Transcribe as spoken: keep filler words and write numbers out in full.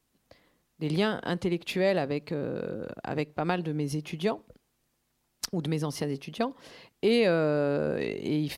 des liens intellectuels avec, euh, avec pas mal de mes étudiants ou de mes anciens étudiants. Et, euh, et